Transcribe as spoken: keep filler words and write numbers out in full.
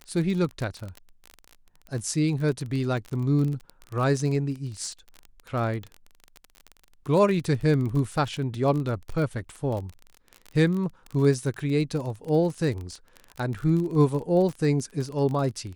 So he looked at her, and seeing her to be like the moon rising in the east, cried, "Glory to him who fashioned yonder perfect form, him who is the creator of all things, and who over all things is almighty,